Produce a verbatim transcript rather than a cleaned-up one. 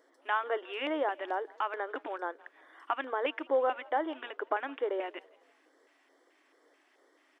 நாங்கள் ஏழையாதலால் அவன் அங்கு போனான். அவன் மலைக்கு போகாவிட்டால் எங்களுக்கு பணம் கிடையாது.